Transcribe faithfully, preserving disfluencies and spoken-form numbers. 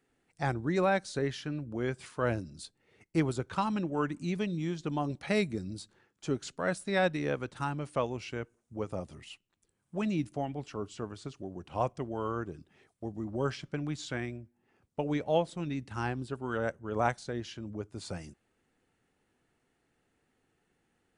and relaxation with friends. It was a common word even used among pagans to express the idea of a time of fellowship with others. We need formal church services where we're taught the word and where we worship and we sing, but we also need times of re- relaxation with the saints.